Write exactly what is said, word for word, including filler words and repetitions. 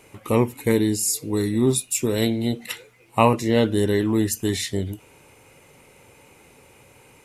Gulf carriers were used to hang out near the railway station.